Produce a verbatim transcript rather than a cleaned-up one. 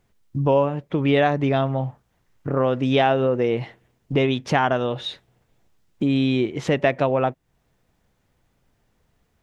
vos estuvieras, digamos, rodeado de, de bichardos y se te acabó la...